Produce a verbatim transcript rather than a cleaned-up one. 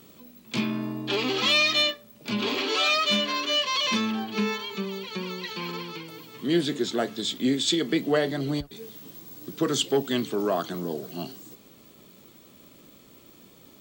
Music is like this. You see a big wagon wheel? You put a spoke in for rock and roll, huh?